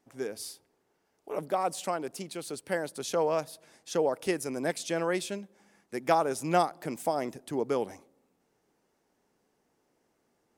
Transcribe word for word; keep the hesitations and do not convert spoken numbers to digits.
this. What if God's trying to teach us as parents to show us, show our kids in the next generation that God is not confined to a building?